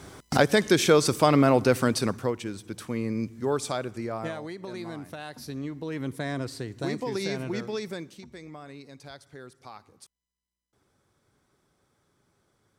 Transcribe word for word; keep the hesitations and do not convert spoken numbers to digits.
I think this shows a fundamental difference in approaches between your side of the aisle. Yeah, we believe in facts, and you believe in fantasy. Thank we believe, you, Senator. We believe in keeping money in taxpayers' pockets.